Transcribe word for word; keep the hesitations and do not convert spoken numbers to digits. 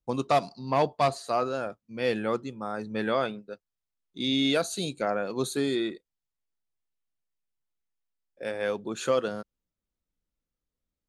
Quando tá mal passada, melhor demais, melhor ainda. E assim, cara, você é o Bo chorando.